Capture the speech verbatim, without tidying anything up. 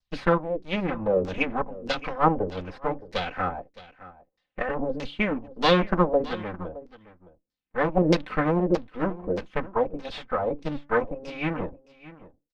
The Soviet Union knew that he wouldn't knuckle under when the stakes got high, and it was a huge blow to the labor movement. Reagan had created a blueprint for breaking a strike and breaking the union.